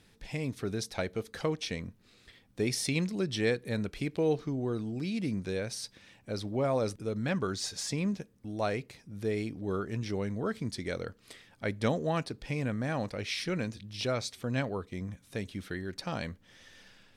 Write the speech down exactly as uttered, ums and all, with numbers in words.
paying for this type of coaching. They seemed legit, and the people who were leading this, as well as the members, seemed like they were enjoying working together. I don't want to pay an amount I shouldn't just for networking. Thank you for your time.